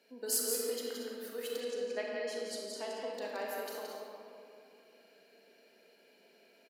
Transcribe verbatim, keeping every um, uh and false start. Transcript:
Bis rötlich grüne Früchte sind länglich und zum Zeitpunkt der Reife trocken.